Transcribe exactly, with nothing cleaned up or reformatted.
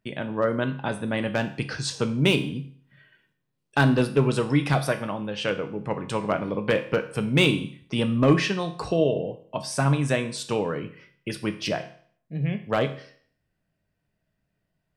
and Roman as the main event, because for me, and there was a recap segment on this show that we'll probably talk about in a little bit, but for me, the emotional core of Sami Zayn's story is with Jey, mm-hmm. right?